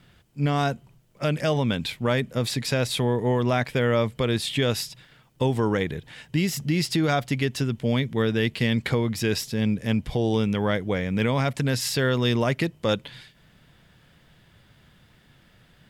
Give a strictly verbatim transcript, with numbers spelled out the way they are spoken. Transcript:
not an element, right, of success or, or lack thereof, but it's just overrated. These these two have to get to the point where they can coexist and, and pull in the right way. And they don't have to necessarily like it, but